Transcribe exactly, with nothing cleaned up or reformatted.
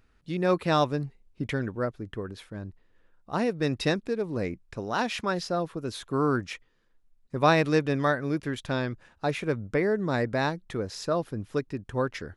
You know, Calvin, he turned abruptly toward his friend, I have been tempted of late to lash myself with a scourge. If I had lived in Martin Luther's time, I should have bared my back to a self-inflicted torture.